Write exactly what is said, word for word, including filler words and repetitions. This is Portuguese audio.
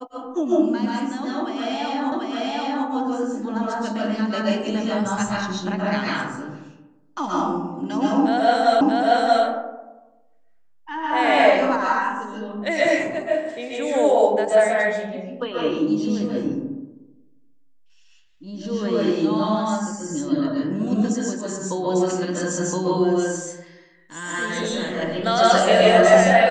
Mas não é, não é uma coisa assim, vou lavar o cabelo rapidinho e levar um sacadinho para casa. Não, não. Ah, eu É, faço. enjoou da sardinha. Enjoei, enjoei, enjoei. Nossa Senhora, muitas coisas boas, lembranças boas. Ai, Sim. a gente Nossa, eu nessa